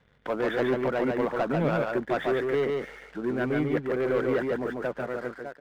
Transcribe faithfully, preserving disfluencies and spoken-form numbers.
Podés salir por ahí por los caminos, que pasa es que tú dime a mí, después de los días que hemos estado